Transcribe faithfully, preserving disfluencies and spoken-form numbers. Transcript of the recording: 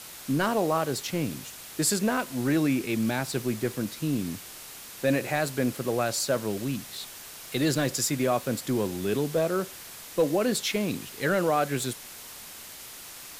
not a lot has changed. This is not really a massively different team than it has been for the last several weeks. It is nice to see the offense do a little better, but what has changed? Aaron Rodgers is